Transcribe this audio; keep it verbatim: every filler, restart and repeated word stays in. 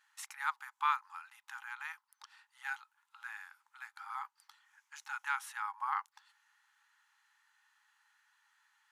Scria pe palmă literele, el le lega, își dădea seama